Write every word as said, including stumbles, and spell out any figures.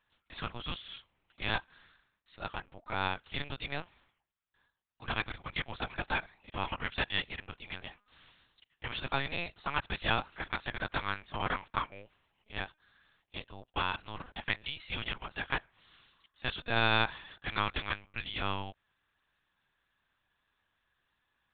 diskon khusus, ya silakan buka kirim dot email, gunakan kode kepo saat mendaftar. Itu alamat websitenya, kirim dot email ya. Episode kali ini sangat spesial karena saya kedatangan seorang tamu, ya, yaitu Pak Nur Effendi, C E O-nya Rumah Zakat. Saya sudah kenal dengan beliau